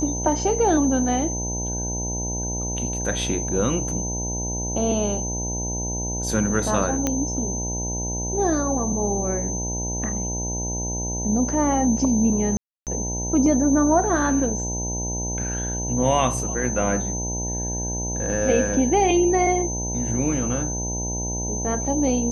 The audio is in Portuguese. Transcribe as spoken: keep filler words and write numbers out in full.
está chegando, né? O que que tá chegando? É, Seu aniversário. exatamente isso. Não, amor. Ai, eu nunca adivinha. O Dia dos Namorados. Nossa, verdade. Mês que É vem, né? em junho, né? Exatamente.